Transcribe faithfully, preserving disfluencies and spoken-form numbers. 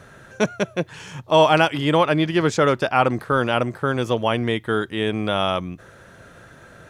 Oh, and I, you know what? I need to give a shout out to Adam Kern. Adam Kern is a winemaker in um,